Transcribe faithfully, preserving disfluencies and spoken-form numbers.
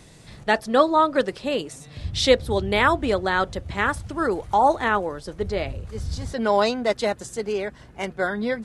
That's no longer the case. Ships will now be allowed to pass through all hours of the day. It's just annoying that you have to sit here and burn your